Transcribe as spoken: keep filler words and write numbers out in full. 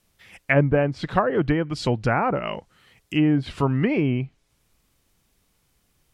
And then Sicario Day of the Soldado is, for me,